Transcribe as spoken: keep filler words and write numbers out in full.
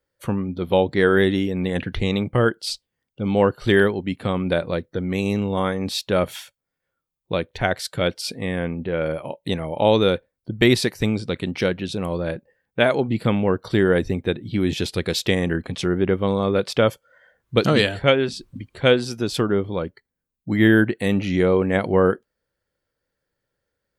from the vulgarity and the entertaining parts, the more clear it will become that like the mainline stuff, like tax cuts and, uh, you know, all the, the basic things like in Judges and all that, that will become more clear. I think that he was just like a standard conservative on a lot of that stuff. But oh, because, yeah. because the sort of like weird N G O network